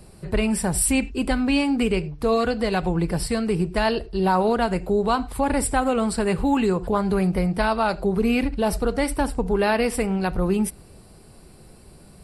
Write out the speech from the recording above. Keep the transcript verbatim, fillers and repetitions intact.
Prensa S I P y también director de la publicación digital La Hora de Cuba, fue arrestado el once de julio cuando intentaba cubrir las protestas populares en la provincia